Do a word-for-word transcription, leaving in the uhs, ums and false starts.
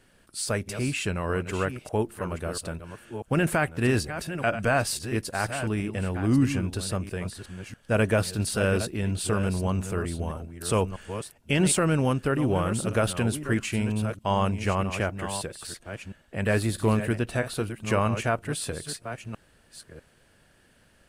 citation or a direct quote from Augustine, when in fact it isn't. At best, it's actually an allusion to something that Augustine says in Sermon one thirty-one. So, in Sermon one thirty-one, Augustine is preaching on John chapter six. And as he's going through the text of John chapter six,